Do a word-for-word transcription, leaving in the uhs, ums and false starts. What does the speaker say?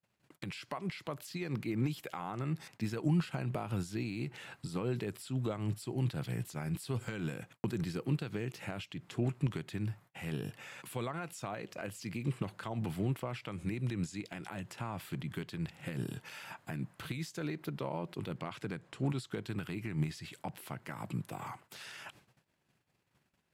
entspannt spazieren gehen, nicht ahnen, dieser unscheinbare See soll der Zugang zur Unterwelt sein, zur Hölle. Und in dieser Unterwelt herrscht die Totengöttin Hel. Vor langer Zeit, als die Gegend noch kaum bewohnt war, stand neben dem See ein Altar für die Göttin Hel. Ein Priester lebte dort und er brachte der Todesgöttin regelmäßig Opfergaben dar.